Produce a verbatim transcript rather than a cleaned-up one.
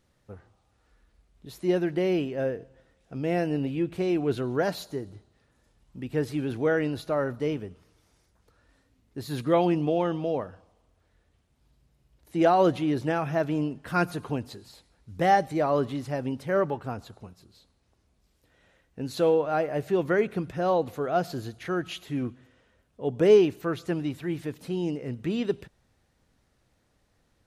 Just the other day, uh, a man in the U K was arrested because he was wearing the Star of David. This is growing more and more. Theology is now having consequences. Bad theology is having terrible consequences. And so I, I feel very compelled for us as a church to obey First Timothy three fifteen and be the